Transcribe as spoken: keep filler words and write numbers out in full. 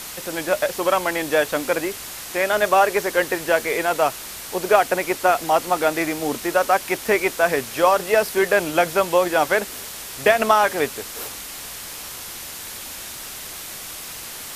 सुब्रमण्यम जयशंकर जी, तो इन्होंने बाहर किसी कंट्री जाके इन्हों का उद्घाटन किया महात्मा गांधी की मूर्ति का। तो कित्थे किया है? जॉर्जिया, स्वीडन, लग्जमबर्ग या फिर डेनमार्क विच।